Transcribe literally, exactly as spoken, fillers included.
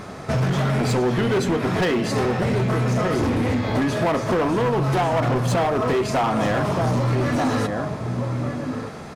And so we'll do this with the paste. We just want to put a little dollop of solder paste on there.